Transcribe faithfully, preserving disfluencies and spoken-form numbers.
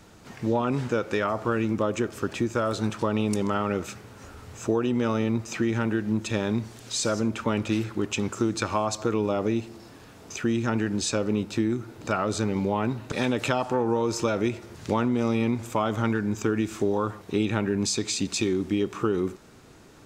One, that the operating budget for two thousand twenty in the amount of forty million three hundred ten thousand seven hundred twenty dollars, which includes a hospital levy three hundred seventy-two thousand one, and a capital roads levy one million five hundred thirty-four thousand eight hundred sixty-two, be approved.